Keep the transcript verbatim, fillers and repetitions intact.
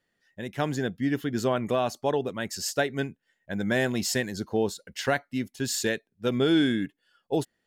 And it comes in a beautifully designed glass bottle that makes a statement. And the Manly scent is, of course, attractive to set the mood. Also,